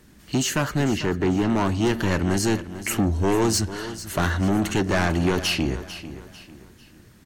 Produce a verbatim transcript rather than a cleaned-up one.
هیچ وقت نمیشه به یه ماهی قرمز تو حوض فهموند که دریا چیه.